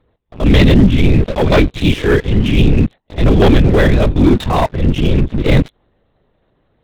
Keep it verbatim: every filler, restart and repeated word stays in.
a man in jeans, a white t-shirt and jeans, and a woman wearing a blue top and jeans dance.